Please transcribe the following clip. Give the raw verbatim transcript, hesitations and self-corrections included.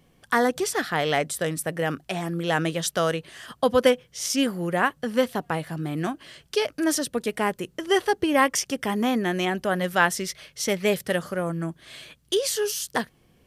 αλλά και σαν highlights στο Instagram, εάν μιλάμε για story. Οπότε σίγουρα δεν θα πάει χαμένο και να σας πω και κάτι, δεν θα πειράξει και κανέναν εάν το ανεβάσεις σε δεύτερο χρόνο. Ίσως,